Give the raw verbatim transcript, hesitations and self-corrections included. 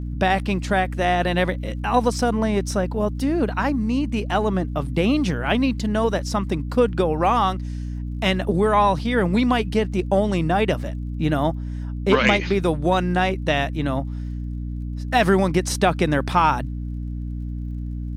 backing track that and every all of a sudden it's like, well, dude, I need the element of danger. I need to know that something could go wrong, and we're all here, and we might get the only night of it, you know? It right. might be the one night that, you know, everyone gets stuck in their pod.